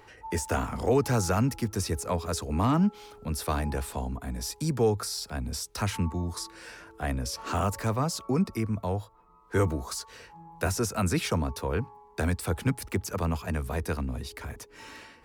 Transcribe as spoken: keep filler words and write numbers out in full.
ist da. Roter Sand gibt es jetzt auch als Roman, und zwar in der Form eines E-Books, eines Taschenbuchs, eines Hardcovers und eben auch Hörbuchs. Das ist an sich schon mal toll. Damit verknüpft gibt es aber noch eine weitere Neuigkeit.